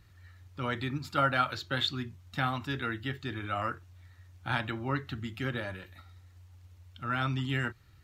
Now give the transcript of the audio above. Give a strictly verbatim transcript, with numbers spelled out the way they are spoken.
Though I didn't start out especially talented or gifted at art, I had to work to be good at it. Around the year